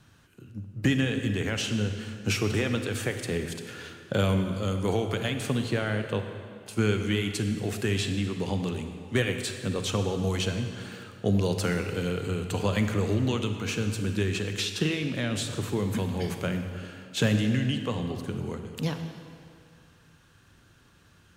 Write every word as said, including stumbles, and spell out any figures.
binnen in de hersenen een soort remmend effect heeft. Um, uh, we hopen eind van het jaar dat we weten of deze nieuwe behandeling werkt. En dat zou wel mooi zijn, omdat er uh, uh, toch wel enkele honderden patiënten met deze extreem ernstige vorm van hoofdpijn zijn die nu niet behandeld kunnen worden. Ja.